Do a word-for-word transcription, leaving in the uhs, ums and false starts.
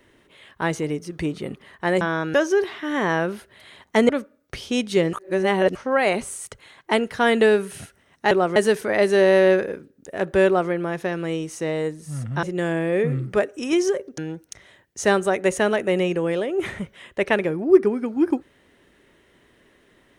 I said it's a pigeon. And they, um, does it have a sort of pigeon because they had a crest and kind of a lover as a as a a bird lover in my family says mm-hmm. I know, mm. but is it um, sounds like they sound like they need oiling. They kind of go wiggle wiggle wiggle.